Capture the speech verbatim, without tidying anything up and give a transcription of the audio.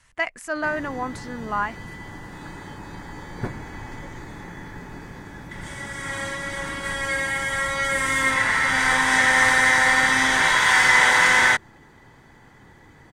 Dex alone are wanted in life.